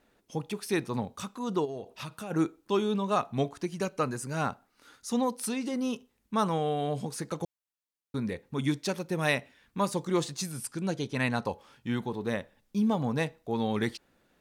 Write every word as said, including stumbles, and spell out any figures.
北極星との角度を測るというのが目的だったんですが、そのついでに、まあ、あのせっかく組んでもう言っちゃった手前、まあ、測量して地図作んなきゃいけないなということで、今もねこの歴史